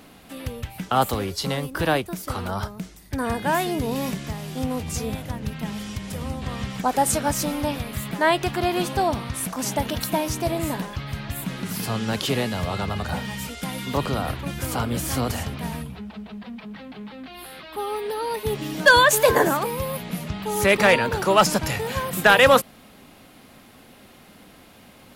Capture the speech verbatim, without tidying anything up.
あといちねんくらいかな。長いね、命。私が死んで泣いてくれる人を少しだけ期待してるんだ。そんな綺麗なわがままが僕は寂しそうで。どうしてなの？世界なんか壊したって誰も